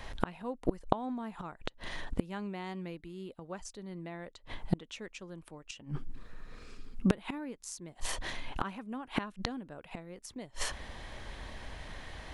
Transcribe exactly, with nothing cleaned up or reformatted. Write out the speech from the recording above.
I hope with all my heart the young man may be a Weston in merit and a Churchill in fortune. But Harriet Smith, I have not half done about Harriet Smith.